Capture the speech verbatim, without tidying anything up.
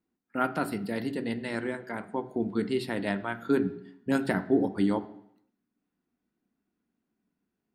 รัฐตัดสินใจที่จะเน้นในเรื่องการควบคุมพื้นที่ชายแดนมากขึ้นเนื่องจากผู้อพยพ